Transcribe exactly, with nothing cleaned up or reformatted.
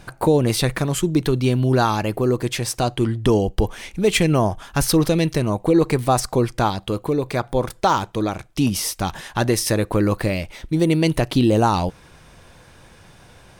cercano subito di emulare quello che c'è stato il dopo. Invece no, assolutamente no, quello che va ascoltato è quello che ha portato l'artista ad essere quello che è. Mi viene in mente Achille Lauro.